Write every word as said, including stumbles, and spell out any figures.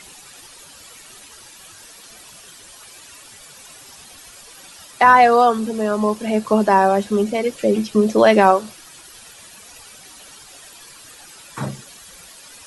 Ah, eu amo também o Amor pra Recordar. Eu acho muito interessante, muito legal.